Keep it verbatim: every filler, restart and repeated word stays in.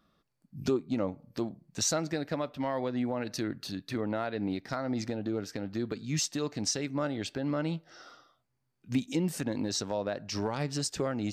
the, you know, the, the sun's going to come up tomorrow, whether you want it to, to, to or not, and the economy is going to do what it's going to do, but you still can save money or spend money. The infiniteness of all that drives us to our knees